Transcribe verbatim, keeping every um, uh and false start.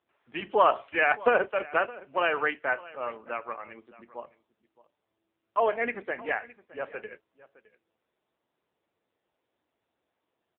D plus, yeah. that, that's what I rate that uh, that run. It was a D plus. Oh, and eighty percent, yes. Yes, I did. Yes, I did.